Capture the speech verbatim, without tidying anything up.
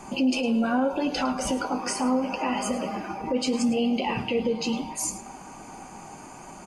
They contain mildly toxic oxalic acid, which is named after the genus.